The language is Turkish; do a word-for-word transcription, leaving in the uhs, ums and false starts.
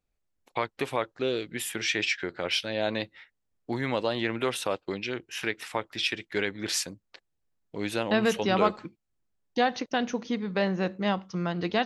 farklı farklı bir sürü şey çıkıyor karşına. Yani uyumadan yirmi dört saat boyunca sürekli farklı içerik görebilirsin. O yüzden onun Evet sonu ya da bak, yok. gerçekten çok iyi bir benzetme yaptım bence.